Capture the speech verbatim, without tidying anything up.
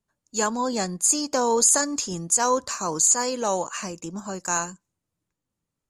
有無人知道新田洲頭西路係點去㗎